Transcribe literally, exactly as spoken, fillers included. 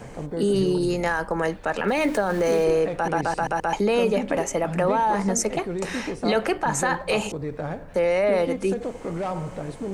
y nada, como el parlamento donde pasan leyes para ser aprobadas, no sé qué. Lo que pasa es que